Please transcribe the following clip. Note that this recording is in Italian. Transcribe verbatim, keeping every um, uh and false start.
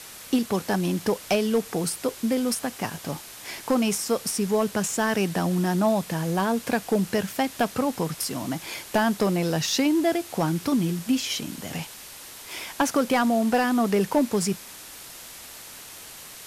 Il portamento è l'opposto dello staccato. Con esso si vuol passare da una nota all'altra con perfetta proporzione, tanto nell'ascendere quanto nel discendere. Ascoltiamo un brano del compositore